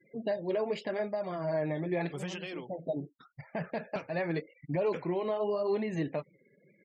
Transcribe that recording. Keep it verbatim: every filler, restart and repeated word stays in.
ولو مش تمام بقى ما هنعمل له يعني مفيش غيره. هنعمل ايه؟ جاله كورونا ونزل. طب